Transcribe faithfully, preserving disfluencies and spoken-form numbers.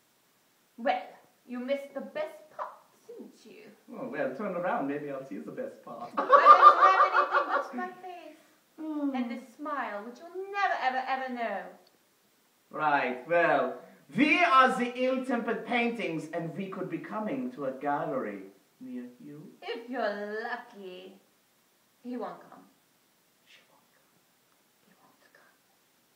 Well, you missed the best part, didn't you? Oh, well, turn around, maybe I'll see the best part. I don't have anything but my face. Mm. And this smile, which you'll never, ever, ever know. Right, well, we are the Ill-Tempered Paintings, and we could be coming to a gallery near you. If you're lucky. He won't come.